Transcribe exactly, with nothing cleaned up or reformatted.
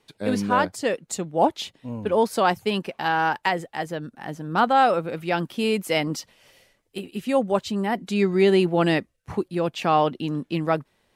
And, it was hard uh, to, to watch, mm. but also I think uh, as as a as a mother of, of young kids, and if you're watching that, do you really want to put your child in, in rugby